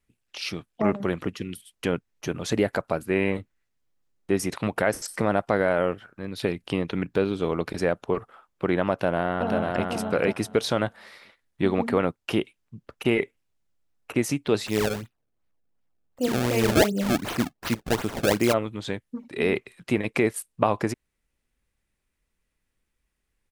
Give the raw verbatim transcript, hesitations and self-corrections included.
Yo, por, por Claro. ejemplo, yo, no- yo, yo no sería capaz de, de decir como cada vez que me van a pagar, eh, no sé, quinientos mil pesos o lo que sea por, por ir a matar a, Por a matar a X, pe- a X otra. persona. Yo como que, Ujú. bueno, ¿qué, qué, qué situación Tiene que eh, ir alguien. hi- hi- hipotética, digamos, no sé, Ujú. eh, tiene que, bajo qué